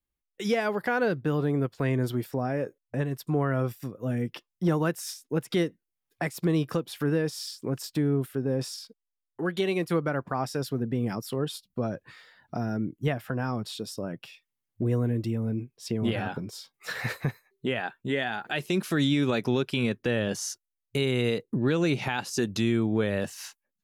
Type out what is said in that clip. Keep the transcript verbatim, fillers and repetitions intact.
Yeah, we're kind of building the plane as we fly it, and it's more of like, you know, let's let's get X many clips for this. Let's do for this. We're getting into a better process with it being outsourced, but um, yeah, for now it's just like wheeling and dealing, seeing what yeah. happens. yeah, yeah. I think for you, like looking at this, it really has to do with